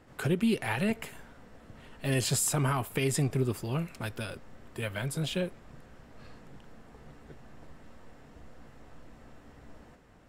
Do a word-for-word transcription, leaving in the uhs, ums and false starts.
Could it be attic? And it's just somehow phasing through the floor? Like the, the events and shit?